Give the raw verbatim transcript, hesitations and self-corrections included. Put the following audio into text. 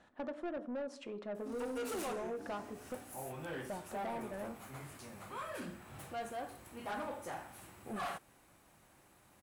At the foot of Mill Street are the ruins of an old Gothic rhododendron. 음, 맞아. 우리 나눠 먹자.